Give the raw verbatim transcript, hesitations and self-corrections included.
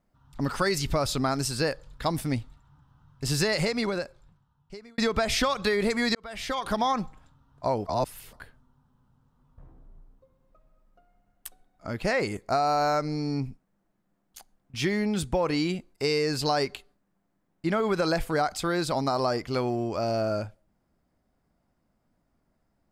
I'm a crazy person, man. This is it. Come for me. This is it. Hit me with it. Hit me with your best shot, dude. Hit me with your best shot. Come on. Oh, oh fuck. Okay. Um, June's body is like, you know where the left reactor is on that like little, uh,